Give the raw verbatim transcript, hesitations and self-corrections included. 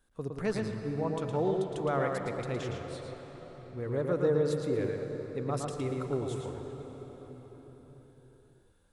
For the present, we want to hold to our expectations. Wherever there is fear, there must be a cause for it.